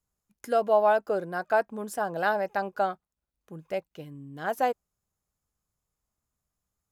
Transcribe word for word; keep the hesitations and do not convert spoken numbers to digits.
इतलो बोवाळ करनाकात म्हूण सांगलां हांवें तांकां, पूण ते केन्नाच आयकनात.